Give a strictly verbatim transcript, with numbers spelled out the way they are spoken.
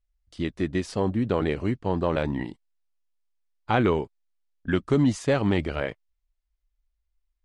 qui était descendu dans les rues pendant la nuit. Allô? Le commissaire Maigret.